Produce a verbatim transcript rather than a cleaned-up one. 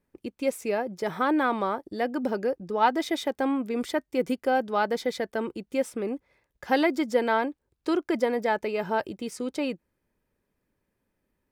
इत्यस्य जहाँनामा लगभग द्वादशशतं विंशत्यधिक द्वादशशतं इत्यस्मिन् खलज जनान् तुर्क जनजातयः इति सूचयति।